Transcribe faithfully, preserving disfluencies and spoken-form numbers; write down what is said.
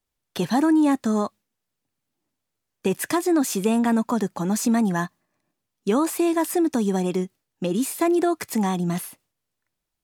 ケファロニア島。手つかずの自然が残るこの島には、妖精が住むと言われるメリッサニ洞窟があります。